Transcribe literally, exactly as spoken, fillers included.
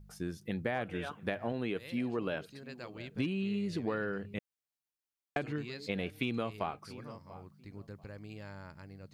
foxes and badgers that only a few were left. These were a badger and a female fox.